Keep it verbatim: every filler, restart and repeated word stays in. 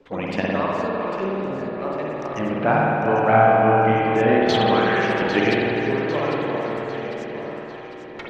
twenty ten. And with that, we'll wrap up what will be today. Just a reminder, the tickets